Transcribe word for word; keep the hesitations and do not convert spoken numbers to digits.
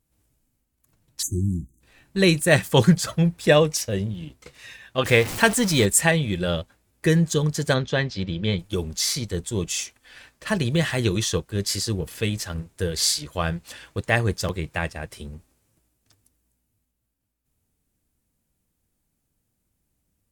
泪在风中飘成雨。OK， 他自己也参与了《跟踪》这张专辑里面勇气的作曲，它里面还有一首歌，其实我非常的喜欢，我待会找给大家听。